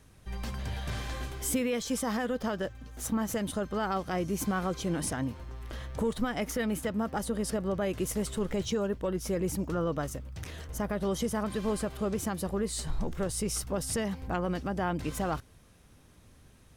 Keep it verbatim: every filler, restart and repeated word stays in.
სირიაში საჰაერო თავდასხმას ემსხვერპლა ალ-ყაიდის მაღალჩინოსანი. ქურთმა ექსტრემისტებმა პასუხისმგებლობა იკისრეს თურქეთში ორი პოლიციელის მკვლელობაზე. საქართველოში სახელმწიფო უსაფრთხოების სამსახურის უფროსის პოსტზე პარლამენტმა დაამტკიცა